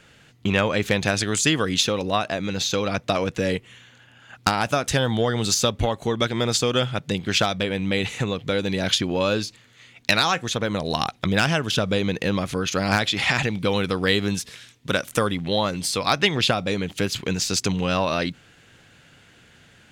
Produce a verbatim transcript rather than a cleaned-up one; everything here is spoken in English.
you know, a fantastic receiver. He showed a lot at Minnesota. I thought with a, I thought Tanner Morgan was a subpar quarterback at Minnesota. I think Rashad Bateman made him look better than he actually was. And I like Rashad Bateman a lot. I mean, I had Rashad Bateman in my first round. I actually had him going to the Ravens, but at thirty-one. So I think Rashad Bateman fits in the system well. Uh,